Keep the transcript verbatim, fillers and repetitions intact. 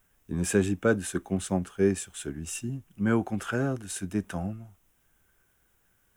Il ne s'agit pas de se concentrer sur celui-ci, mais au contraire de se détendre